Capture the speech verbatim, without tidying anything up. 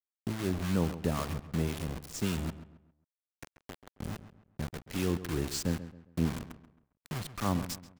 He would no doubt have made him seen, have appealed to his sense of humor. He was promised